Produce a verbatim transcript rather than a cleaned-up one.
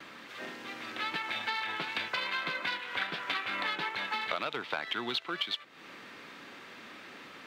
Another factor was purchase.